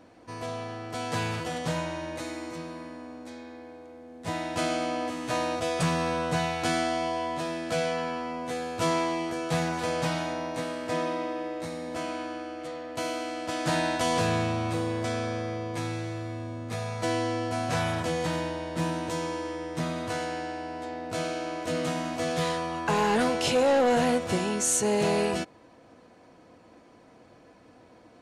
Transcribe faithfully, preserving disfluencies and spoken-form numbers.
Care what they say.